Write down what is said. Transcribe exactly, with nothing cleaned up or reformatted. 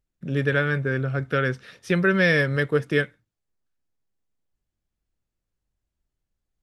literalmente, de los actores. Siempre me, me cuestiono.